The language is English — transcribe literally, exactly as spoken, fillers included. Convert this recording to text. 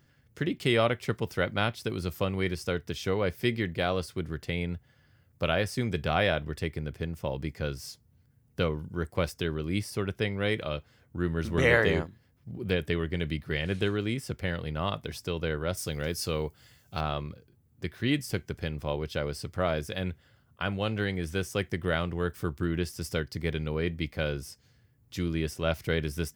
Pretty chaotic triple threat match that was a fun way to start the show. I figured Gallus would retain, but I assumed the Dyad were taking the pinfall because the request their release sort of thing, right? Uh, rumors were that they, that they were going to be granted their release. Apparently not. They're still there wrestling, right? So um, the Creeds took the pinfall, which I was surprised. And I'm wondering, is this like the groundwork for Brutus to start to get annoyed because Julius left, right? Is this